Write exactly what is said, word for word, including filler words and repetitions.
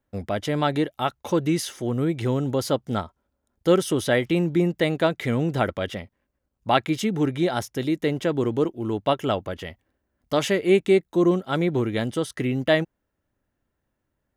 सांगपाचें मागीर आख्खो दीस फोनूय घेवन बसप ना. तर सोसायटीन बीन तेंकां खेळूंक धाडपाचें. बाकीचीं भुरगीं आसतलीं तेंच्या बरोबर उलोवपाक लावपाचें. तशें एक एक करून आमी भुरग्यांचो स्क्रीन टायम